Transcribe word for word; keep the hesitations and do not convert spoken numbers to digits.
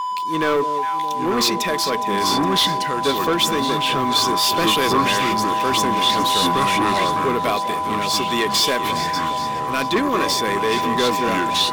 You know, when we see text like this, the first thing that comes, especially as Americans, the first thing that comes to our mind is what about them? You know, so the exceptions. And I do want to say that if you go throughout